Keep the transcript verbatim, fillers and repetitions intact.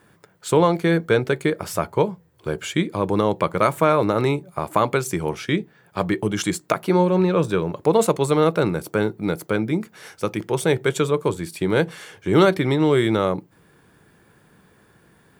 Solanke, Benteke a Sako lepší, alebo naopak Rafael, Nani a Van Persie horší, aby odišli s takým ohromným rozdielom. A potom sa pozrieme na ten net, spend, net spending. Za tých posledných päť šesť rokov zistíme, že United minulý na